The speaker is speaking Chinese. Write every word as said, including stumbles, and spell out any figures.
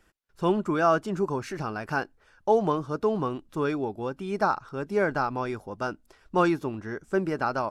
从主要进出口市场来看，欧盟和东盟作为我国第一大和第二大贸易伙伴，贸易总值分别达到